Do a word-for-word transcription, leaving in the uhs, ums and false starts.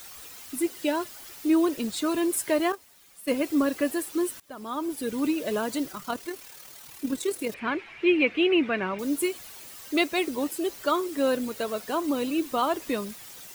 زِ کیٛاہ میون انشورنس کریا صحت مرکزس منٛز تمام ضروری علاجن احاطہٕ؟ بہٕ چھس یژھان یہ یقینی بناون ز مےٚ پٮ۪ٹھ گوٚژھ نہٕ کانٛہہ غٲر متوقع مٲلی بار پیوٚن۔